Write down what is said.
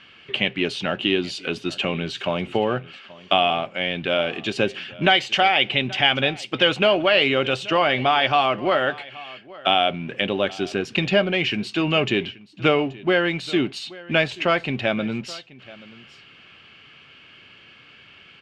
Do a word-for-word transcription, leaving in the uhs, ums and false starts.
can't be as snarky as as this tone is calling for. Uh, and uh, it just says, "Nice try, contaminants, but there's no way you're destroying my hard work." Um, and Alexa says, "Contamination still noted, though wearing suits. Nice try, contaminants."